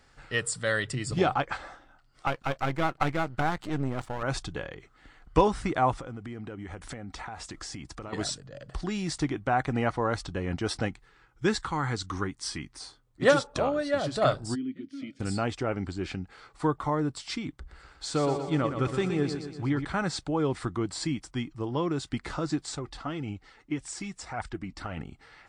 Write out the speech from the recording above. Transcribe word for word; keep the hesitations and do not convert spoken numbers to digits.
it's very teasable. Yeah, I, I, I got I got back in the F R S today. Both the Alpha and the B M W had fantastic seats, but I yeah, was pleased to get back in the F R S today and just think, this car has great seats. It yeah. just does. Oh, yeah, it's just it does. got really good seats and a nice driving position for a car that's cheap. So, so you, know, you know, the, the thing, thing is, is we are kind of spoiled for good seats. The the Lotus, because it's so tiny, its seats have to be tiny.